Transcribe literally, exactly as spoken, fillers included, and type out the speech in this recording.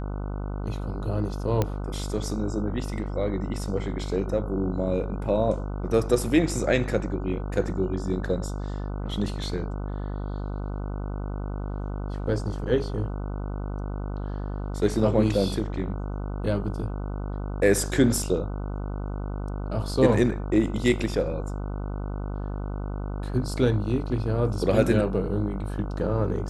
Ich komme gar nicht drauf. Das ist doch so eine, so eine wichtige Frage, die ich zum Beispiel gestellt habe, wo du mal ein paar, dass, dass du wenigstens einen Kategorie, kategorisieren kannst. Hast du nicht gestellt. Ich weiß nicht welche. Soll ich dir nochmal einen ich... kleinen Tipp geben? Ja, bitte. Er ist Künstler. Ach so. In, in jeglicher Art. Künstler in jeglicher Art, das bringt mir aber irgendwie gefühlt gar nichts.